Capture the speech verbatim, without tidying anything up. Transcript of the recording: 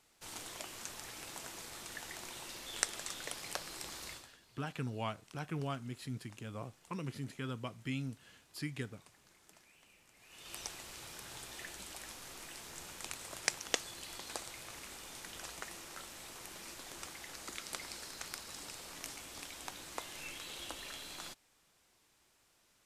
Black and white. Black and white mixing together. Well, not mixing together, but being together.